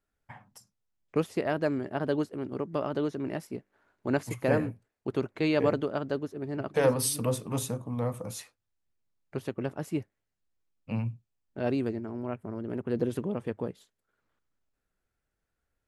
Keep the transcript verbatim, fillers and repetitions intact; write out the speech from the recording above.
روسيا اخده من اخده جزء من اوروبا واخده جزء من اسيا، ونفس الكلام. تركيا. وتركيا تركيا برضو اخده جزء من هنا واخده تركيا، جزء من بس هنا. روس- روسيا كلها في آسيا. روسيا كلها في اسيا. مم. غريبه دي، انا اول مره اعرف المعلومه دي مع اني كنت ادرس جغرافيا كويس.